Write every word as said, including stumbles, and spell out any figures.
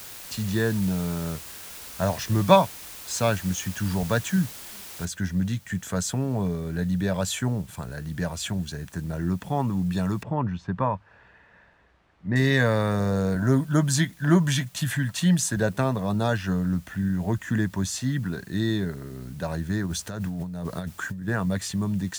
quotidienne. Euh... Alors, je me bats. Ça, je me suis toujours battu. Parce que je me dis que de toute façon, euh, la libération, enfin la libération, vous allez peut-être mal le prendre ou bien le prendre, je ne sais pas. Mais euh, l'objectif ultime, c'est d'atteindre un âge le plus reculé possible et euh, d'arriver au stade où on a accumulé un maximum d'expérience.